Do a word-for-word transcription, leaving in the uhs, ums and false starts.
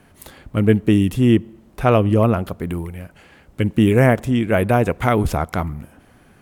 มันเป็นปีที่ถ้าเราย้อนหลังกลับไปดูเนี่ยเป็นปีแรกที่รายได้จากภาคอุตสาหกรรม